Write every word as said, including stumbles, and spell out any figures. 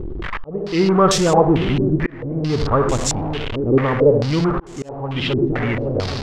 এই মাসে আমাদের বিদ্যুতের বিল নিয়ে ভয় পাচ্ছি, কারণ আমরা নিয়মিত এয়ার কন্ডিশন চালিয়ে যাব।